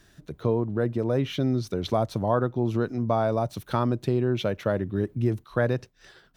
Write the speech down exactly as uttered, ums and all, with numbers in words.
the code regulations. There's lots of articles written by lots of commentators. I try to gr- give credit